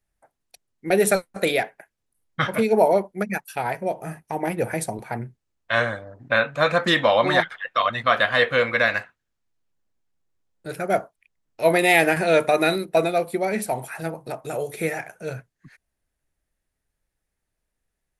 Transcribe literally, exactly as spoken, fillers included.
ไม่ได้สติอ่ะเพราะพี่ก็บอกว่าไม่อยากขายเขาบอกอ่ะเอาไหมเดี๋ยวให้สองพันอ่าแต่ถ้าถ้าพี่บอกว่าไม่อยากขายต่อนี่ก็อาจจะให้เพิ่มก็ได้นะเออถ้าแบบก็ไม่แน่นะเออตอนนั้นตอนนั้นเราคิดว่าไอ้สองพันเราเราเราโอเคแล้วเออ